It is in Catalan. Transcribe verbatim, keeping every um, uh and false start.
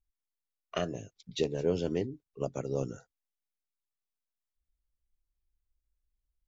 Anna generosament la perdona.